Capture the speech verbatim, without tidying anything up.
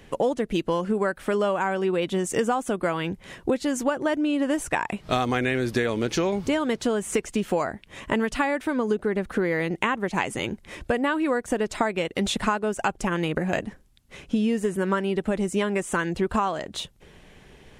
Older people who work for low hourly wages is also growing, which is what led me to this guy. Uh, my name is Dale Mitchell. Dale Mitchell is sixty-four and retired from a lucrative career in advertising, but now he works at a Target in Chicago's Uptown neighborhood. He uses the money to put his youngest son through college.